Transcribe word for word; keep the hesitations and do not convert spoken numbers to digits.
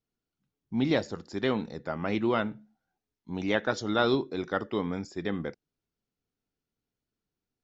Mila zortziehun eta hamahiruan, milaka soldadu elkartu omen ziren bertan.